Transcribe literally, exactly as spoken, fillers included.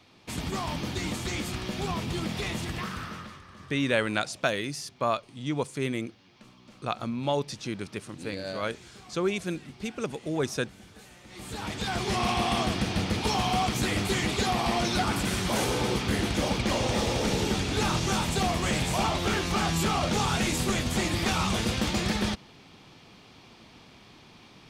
be there in that space, but you were feeling like a multitude of different things, yeah. right? So even people have always said,